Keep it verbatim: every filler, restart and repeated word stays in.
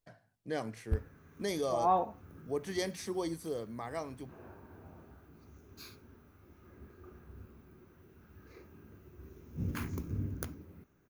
那样吃。那个哇哦，我之前吃过一次，马上就